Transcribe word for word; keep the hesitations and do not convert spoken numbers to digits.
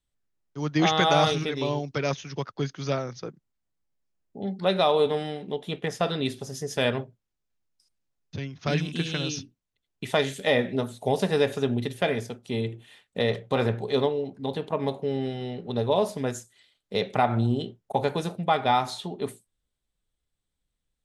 Eu odeio os Ah, pedaços de limão, entendi. um pedaço de qualquer coisa que usar, sabe? Hum, legal, eu não, não tinha pensado nisso, pra ser sincero. Sim, faz muita diferença. E, e, e faz. É, não, com certeza deve fazer muita diferença, porque, é, por exemplo, eu não, não tenho problema com o negócio, mas é, para mim, qualquer coisa com bagaço, eu